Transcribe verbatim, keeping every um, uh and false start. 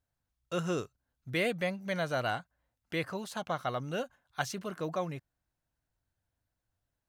ओहो, बे बेंक मेनेजारआ बेखौ साफा खालामनो आसिफोरखौ गावनि